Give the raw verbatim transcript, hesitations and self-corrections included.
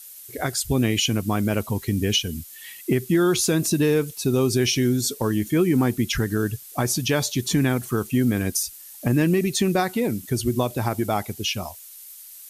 explanation of my medical condition. If you're sensitive to those issues or you feel you might be triggered, I suggest you tune out for a few minutes and then maybe tune back in because we'd love to have you back at the show.